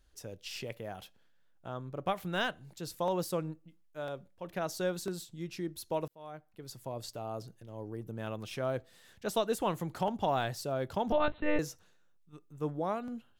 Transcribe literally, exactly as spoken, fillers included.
to check out. Um, but apart from that, just follow us on uh, podcast services, YouTube, Spotify. Give us a five stars and I'll read them out on the show. Just like this one from Compi. So Compi says, the one